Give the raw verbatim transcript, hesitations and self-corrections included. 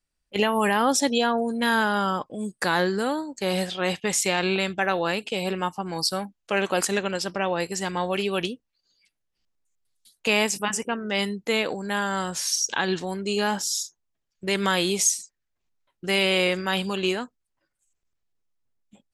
Elaborado sería una, un caldo que es re especial en Paraguay, que es el más famoso, por el cual se le conoce a Paraguay, que se llama boriborí, que es básicamente unas albóndigas de maíz, de maíz molido.